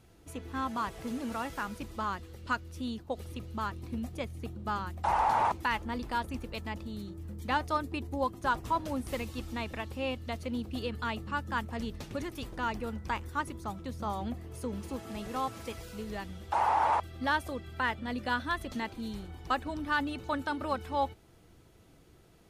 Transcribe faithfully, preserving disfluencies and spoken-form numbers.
สิบห้าบาทถึงหนึ่งร้อยสามสิบบาทผักชีหกสิบบาทถึงเจ็ดสิบบาท แปดนาฬิกาสี่สิบเอ็ดนาทีดาวโจนส์ปิดบวกจากข้อมูลเศรษฐกิจในประเทศดัชนี พี เอ็ม ไอ ภาคการผลิตพฤศจิกายนแตะ ห้าสิบสองจุดสอง สูงสุดในรอบเจ็ดเดือนล่าสุด แปดนาฬิกาห้าสิบนาทีปทุมธานีพลตำรวจโท